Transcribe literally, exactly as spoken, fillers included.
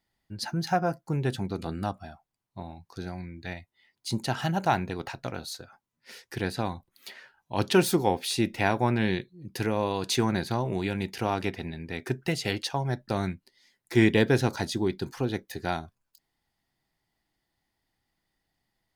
삼사백 군데 정도 넣었나 봐요. 어, 그 정도인데 진짜 하나도 안 되고 다 떨어졌어요. 그래서 어쩔 수가 없이 대학원을 들어 지원해서 우연히 들어가게 됐는데, 그때 제일 처음 했던 그 랩에서 가지고 있던 프로젝트가